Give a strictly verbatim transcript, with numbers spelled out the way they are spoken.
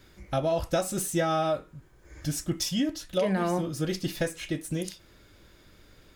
Aber auch das ist ja diskutiert, glaube genau. ich. So, so richtig fest steht's nicht.